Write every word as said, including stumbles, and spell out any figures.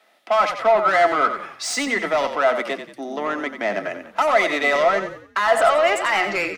Posh programmer, senior developer advocate, Lauren McManaman. How are you today, Lauren? As always, I am doing